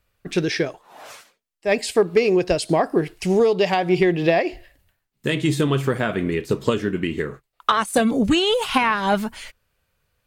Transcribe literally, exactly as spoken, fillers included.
to the show. Thanks for being with us, Mark. We're thrilled to have you here today. Thank you so much for having me. It's a pleasure to be here. Awesome. We have